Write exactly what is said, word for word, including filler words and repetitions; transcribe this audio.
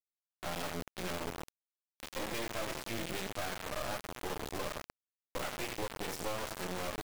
um, you know, and then I was usually back uh, after school as well. But I think what gets lost in uh,